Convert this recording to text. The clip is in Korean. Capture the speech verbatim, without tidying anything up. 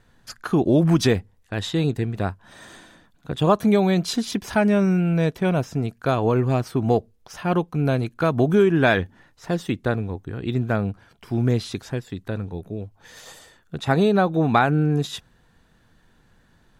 마스크 오부제가 시행이 됩니다. 그러니까 저 같은 경우에는 칠십사 년에 태어났으니까 월, 화, 수, 목, 사로 끝나니까 목요일 날 살 수 있다는 거고요. 일 인당 두 매씩 살 수 있다는 거고 장애인하고 만